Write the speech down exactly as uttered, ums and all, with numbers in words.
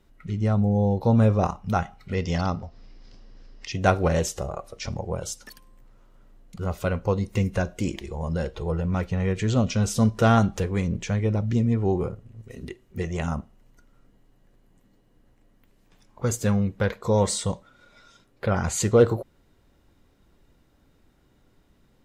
Vediamo come va. Dai, vediamo. Ci dà questa, facciamo questa. Bisogna fare un po' di tentativi, come ho detto, con le macchine che ci sono. Ce ne sono tante, quindi c'è anche la B M W, quindi vediamo. Questo è un percorso classico. Ecco,